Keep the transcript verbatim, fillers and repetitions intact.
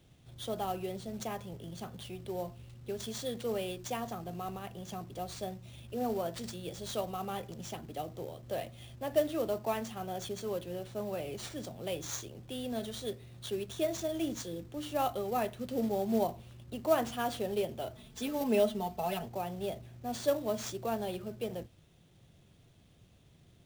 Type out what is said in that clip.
受到原生家庭影响居多，尤其是作为家长的妈妈影响比较深，因为我自己也是受妈妈影响比较多。对，那根据我的观察呢，其实我觉得分为四种类型。第一呢，就是属于天生丽质，不需要额外涂涂抹抹，一贯擦全脸的，几乎没有什么保养观念，那生活习惯呢也会变得